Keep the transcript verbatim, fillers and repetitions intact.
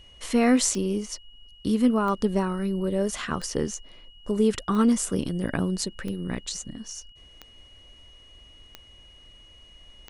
Pharisees, even while devouring widows' houses, believed honestly in their own supreme righteousness.